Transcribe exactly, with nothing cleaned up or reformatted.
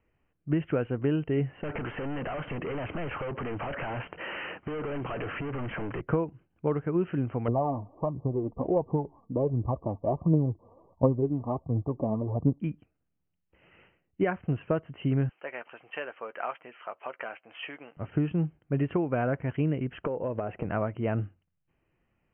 Hvis du altså vil det, så kan du sende et afsnit eller smagsprøve på din podcast ved at gå ind på radio fire punktum d k, hvor du kan udfylde en formular, fremsætte et par ord på, hvad din podcast er for en, og i hvilken retning du gerne vil have den i. I aftens første time, der kan jeg præsentere dig for et afsnit fra podcasten Psyken og Fysen med de to værter Karina Ibsgaard og Vasken Avakian.